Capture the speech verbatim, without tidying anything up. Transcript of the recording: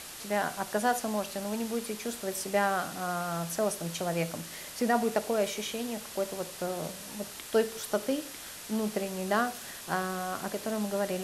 Себя отказаться можете, но вы не будете чувствовать себя а, целостным человеком. Всегда будет такое ощущение какой-то вот, вот той пустоты внутренней, да, а, о которой мы говорили.